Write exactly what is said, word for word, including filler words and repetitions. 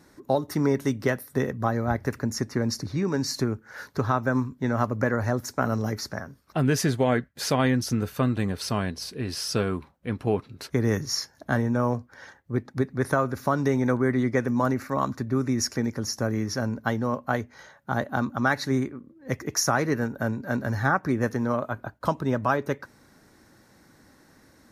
ultimately get the bioactive constituents to humans to to have them, you know, have a better health span and lifespan. And this is why science and the funding of science is so important. It is. And, you know, with, with without the funding, you know, where do you get the money from to do these clinical studies? And I know I, I I'm, I'm actually excited and, and, and happy that, you know, a, a company, a biotech